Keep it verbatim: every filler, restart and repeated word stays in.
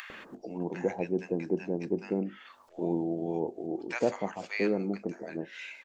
ومُربحة جدًا، جدًا، جدًا و و وتافهة حرفيًا ممكن تعملها.